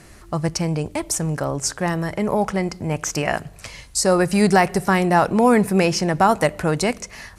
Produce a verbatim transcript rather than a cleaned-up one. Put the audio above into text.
of attending Epsom Girls Grammar in Auckland next year. So if you'd like to find out more information about that project,